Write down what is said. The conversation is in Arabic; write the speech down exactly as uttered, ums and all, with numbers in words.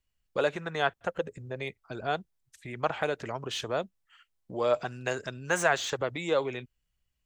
ولكنني أعتقد أنني الآن في مرحلة العمر الشباب، وأن النزعة الشبابية أو